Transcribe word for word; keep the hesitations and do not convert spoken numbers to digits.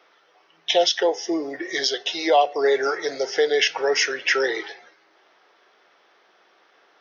Kesko Food is a key operator in the Finnish grocery trade.